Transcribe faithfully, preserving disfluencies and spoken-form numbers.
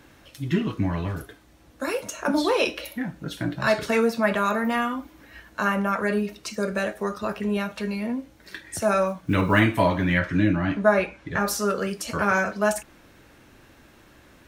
You do look more alert. Right? I'm that's, awake. Yeah, that's fantastic. I play with my daughter now. I'm not ready to go to bed at four o'clock in the afternoon. So no brain fog in the afternoon, right? Right. Yeah. Absolutely. Uh, less